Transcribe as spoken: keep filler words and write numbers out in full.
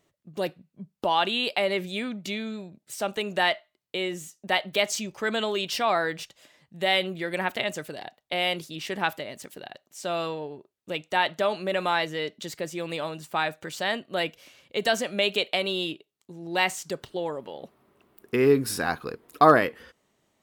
like body, and if you do something that is that gets you criminally charged, then you're gonna have to answer for that, and he should have to answer for that. So like that, don't minimize it just because he only owns five percent. Like, it doesn't make it any less deplorable. Exactly. All right.